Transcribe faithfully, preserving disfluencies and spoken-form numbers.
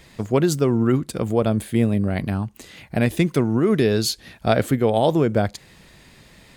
of what is the root of what I'm feeling right now. And I think the root is, uh, if we go all the way back to